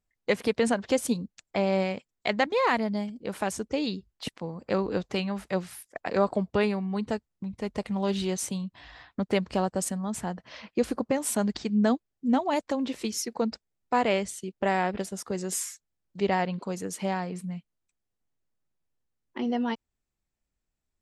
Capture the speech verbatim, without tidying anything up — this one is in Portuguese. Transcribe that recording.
Eu fiquei pensando, porque assim, é, é da minha área, né? Eu faço T I. Tipo, eu, eu tenho, eu, eu acompanho muita, muita tecnologia, assim, no tempo que ela está sendo lançada. E eu fico pensando que não, não é tão difícil quanto parece para essas coisas virarem coisas reais, né? Ainda mais